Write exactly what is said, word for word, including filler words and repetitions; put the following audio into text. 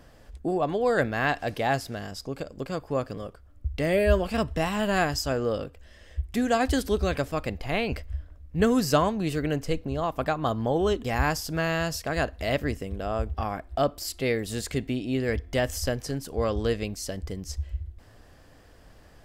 Ooh, I'm gonna wear a mat a gas mask. Look at look how cool I can look. Damn, look how badass I look. Dude, I just look like a fucking tank. No zombies are gonna take me off. I got my mullet, gas mask, I got everything, dog. Alright, upstairs. This could be either a death sentence or a living sentence.